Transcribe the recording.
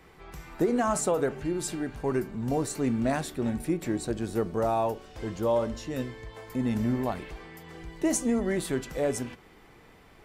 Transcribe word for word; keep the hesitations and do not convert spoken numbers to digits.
They now saw their previously reported mostly masculine features such as their brow, their jaw and chin in a new light. This new research adds an